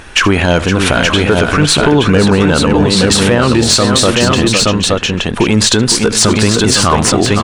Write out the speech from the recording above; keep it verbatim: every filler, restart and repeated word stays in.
We have in the fact that the principle of memory in animals is found in some such intent. For instance, that something is harmful